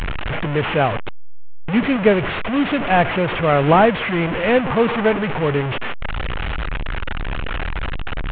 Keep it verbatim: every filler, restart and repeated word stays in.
to miss out. You can get exclusive access to our live stream and post-event recordings